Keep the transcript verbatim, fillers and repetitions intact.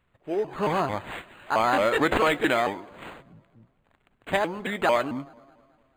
I would like to know, can be done